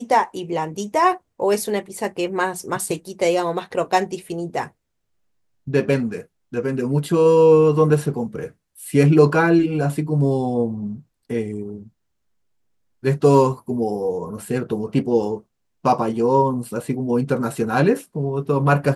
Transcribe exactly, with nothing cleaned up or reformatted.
y blandita o es una pizza que es más, más sequita, digamos, más crocante y finita? Depende, depende mucho dónde se compre. Si es local, así como eh, de estos como, no sé, como tipo Papa John's, así como internacionales, como estas marcas